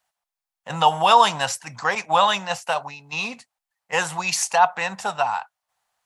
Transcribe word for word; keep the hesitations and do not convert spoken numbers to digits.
And the willingness, the great willingness that we need is we step into that.